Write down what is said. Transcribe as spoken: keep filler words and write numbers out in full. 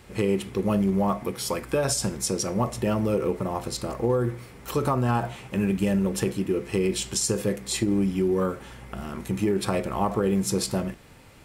page. The one you want looks like this, and it says, I want to download open office dot org. Click on that, and it, again, it'll take you to a page specific to your um, computer type and operating system.